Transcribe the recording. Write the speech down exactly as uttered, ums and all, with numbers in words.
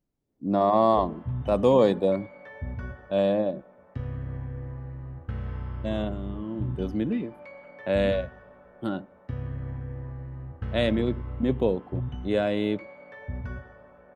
Não, tá doida? É. Não, Deus me livre. É. hã, É, mil, e- mil e pouco. E aí,